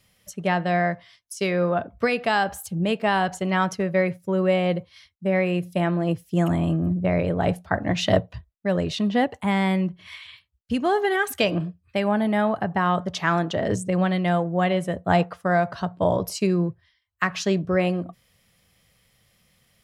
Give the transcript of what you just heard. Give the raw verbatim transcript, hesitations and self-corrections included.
together, to breakups, to makeups, and now to a very fluid, very family feeling, very life partnership relationship. And people have been asking, they want to know about the challenges. They want to know, what is it like for a couple to actually bring